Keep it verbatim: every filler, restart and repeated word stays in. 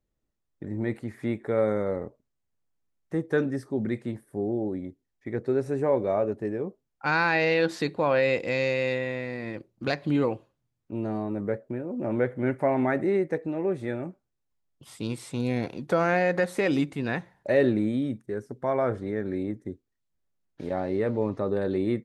Eles meio que fica tentando descobrir quem foi. Fica toda essa jogada, entendeu? Ah, é, eu sei qual é. É Black Mirror. Não, não é Black Mirror, não. Black Mirror fala mais de tecnologia, não? Sim, sim. é. Então é, deve ser Elite, né? Elite, essa palavrinha Elite. E aí é bom, tal do Elite.